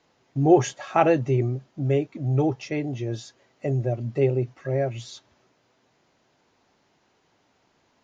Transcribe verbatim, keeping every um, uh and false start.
Most Haredim make no changes in their daily prayers.